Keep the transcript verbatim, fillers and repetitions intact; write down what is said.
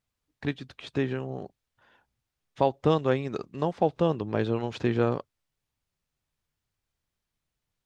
acredito que estejam faltando ainda, não faltando, mas eu não esteja